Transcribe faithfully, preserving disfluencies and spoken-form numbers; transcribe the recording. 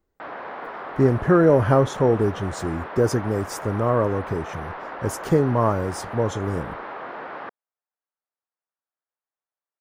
The Imperial Household Agency designates the Nara location as King Mai's mausoleum.